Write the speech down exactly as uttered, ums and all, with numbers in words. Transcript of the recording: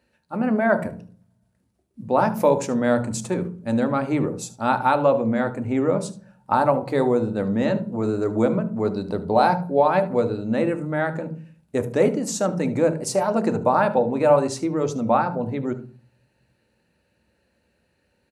I'm an American. Black folks are Americans too, and they're my heroes. I, I love American heroes. I don't care whether they're men, whether they're women, whether they're black, white, whether they're Native American. If they did something good, see, I look at the Bible, and we got all these heroes in the Bible, and Hebrew.